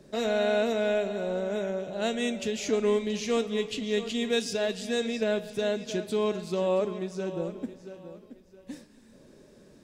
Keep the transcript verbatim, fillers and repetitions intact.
همین که شروع می شد یکی یکی به سجده می رفتن، چطور زار می زدن.